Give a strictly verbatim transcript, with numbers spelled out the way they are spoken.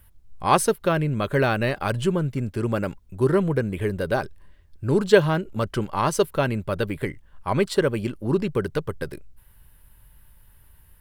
ஆசஃப் கானின் மகளான அர்ஜுமந்தின் திருமணம் குர்ரமுடன் நிகழ்ந்ததால், நூர்ஜஹான் மற்றும் ஆசஃப் கானின் பதவிகள் அமைச்சரவையில் உறுதிப்படுத்தப்பட்டது.